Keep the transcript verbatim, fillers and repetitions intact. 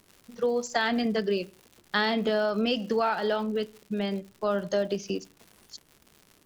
throw sand in the grave and uh, make dua along with men for the deceased.